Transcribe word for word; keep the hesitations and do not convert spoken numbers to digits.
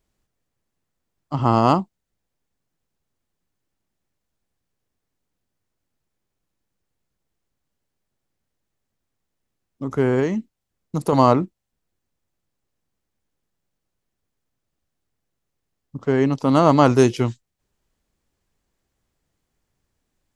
Ajá. Ok. No está mal. Ok, no está nada mal, de hecho.